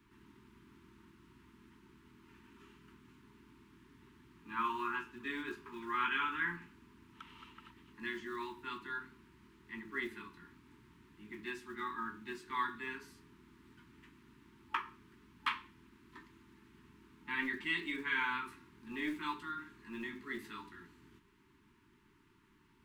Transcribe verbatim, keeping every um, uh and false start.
Now all it has to do is pull right out of there, and there's your old filter and your pre-filter. You can disregard or discard this. Now in your kit you have the new filter and the new pre-filter.